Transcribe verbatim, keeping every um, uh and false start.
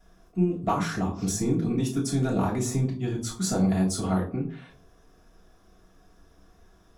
Waschlappen sind und nicht dazu in der Lage sind, ihre Zusagen einzuhalten.